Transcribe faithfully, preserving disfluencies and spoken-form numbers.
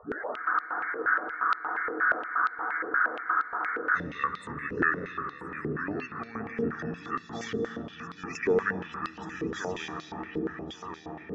And so you guys, you're really going to do this, you're starting to do this.